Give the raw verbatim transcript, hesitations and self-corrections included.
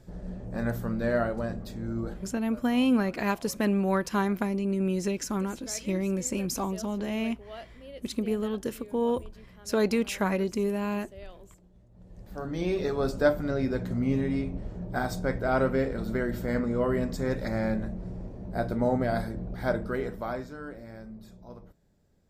And then from there, I went to... that I'm playing, like, I have to spend more time finding new music, so I'm not just hearing the same songs all day, which can be a little difficult. So I do try to do that. For me, it was definitely the community aspect out of it. It was very family-oriented, and at the moment, I had a great advisor, and all the...